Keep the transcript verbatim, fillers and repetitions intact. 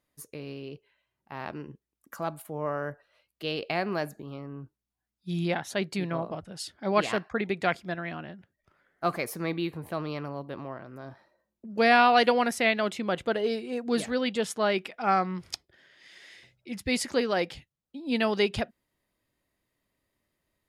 a um, club for gay and lesbian. Yes, I do people. know about this. I watched yeah. a pretty big documentary on it. Okay, so maybe you can fill me in a little bit more on the... Well, I don't want to say I know too much, but it, it was yeah. really just like, um, it's basically like, you know, they kept